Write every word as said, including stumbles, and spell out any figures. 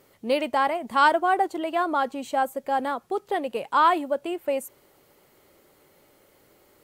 ನೀಡಿದ್ದಾರೆ. ಧಾರವಾಡ ಜಿಲ್ಲೆಯ ಮಾಜಿ ಶಾಸಕನ ಪುತ್ರನಿಗೆ ಆ ಯುವತಿ ಫೇಸ್